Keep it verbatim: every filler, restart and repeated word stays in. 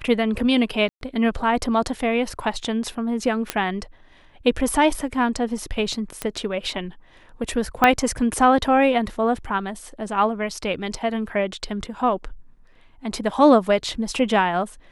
to then communicate, in reply to multifarious questions from his young friend, a precise account of his patient's situation, which was quite as consolatory and full of promise as Oliver's statement had encouraged him to hope, and to the whole of which Mister Giles,